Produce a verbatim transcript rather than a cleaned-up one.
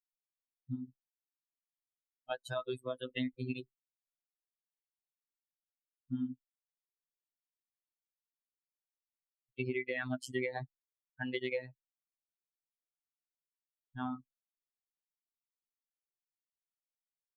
हम्म, अच्छा तो इस बार चलते हैं टिहरी। हम्म, टिहरी डैम अच्छी जगह है, ठंडी जगह है। हाँ।